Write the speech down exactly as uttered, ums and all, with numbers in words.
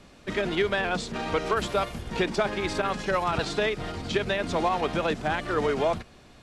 UMass, but first up, Kentucky, South Carolina State. Jim Nantz along with Billy Packer. We welcome